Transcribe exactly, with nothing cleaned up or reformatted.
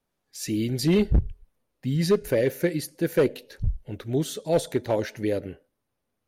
Sehen Sie, diese Pfeife ist defekt und muss ausgetauscht werden.